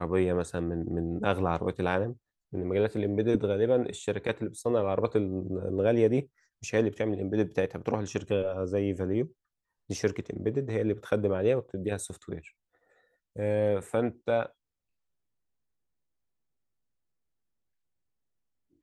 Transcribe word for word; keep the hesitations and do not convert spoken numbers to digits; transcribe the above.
عربية مثلا من من أغلى عربيات العالم. من مجالات الإمبيدد غالبا الشركات اللي بتصنع العربيات ال- الغالية دي مش هي اللي بتعمل الإمبيدد بتاعتها، بتروح لشركة زي فاليو، دي شركة إمبيدد هي اللي بتخدم عليها وبتديها السوفت وير. آه، فأنت